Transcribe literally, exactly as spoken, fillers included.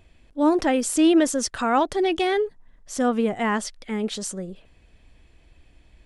"Won't I see Missus Carleton again?" Sylvia asked anxiously.